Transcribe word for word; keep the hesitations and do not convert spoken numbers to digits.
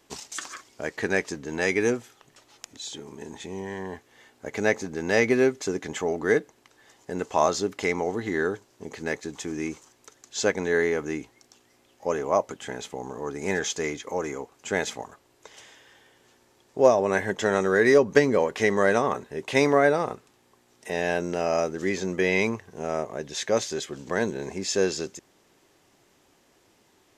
I connected the negative. Zoom in here. I connected the negative to the control grid, and the positive came over here and connected to the secondary of the audio output transformer, or the interstage audio transformer. Well, when I turned on the radio, bingo, it came right on. It came right on. And uh, the reason being, uh, I discussed this with Brendan. He says that